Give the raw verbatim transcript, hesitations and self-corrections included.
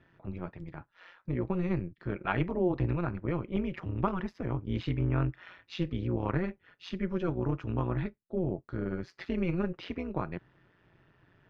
공개가 됩니다. 근데 요거는 그 라이브로 되는 건 아니고요. 이미 종방을 했어요. 이십이 년 십이월에 십이 부작으로 종방을 했고, 그 스트리밍은 티빙과 넷